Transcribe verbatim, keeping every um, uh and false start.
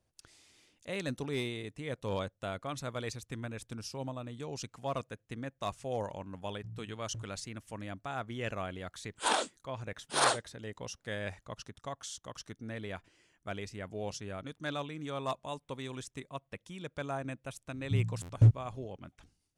Eilen tuli tietoa, että kansainvälisesti menestynyt suomalainen jousikvartetti Metaphor on valittu Jyväskylän Sinfonian päävierailijaksi kahdeksi vuodeksi, eli koskee kaksikymmentäkaksi kaksikymmentäneljä välisiä vuosia. Nyt meillä on linjoilla alttoviulisti Atte Kilpeläinen tästä nelikosta. Hyvää huomenta.